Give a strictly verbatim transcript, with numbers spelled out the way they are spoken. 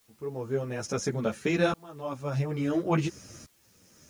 promoveu nesta segunda-feira uma nova reunião ordinária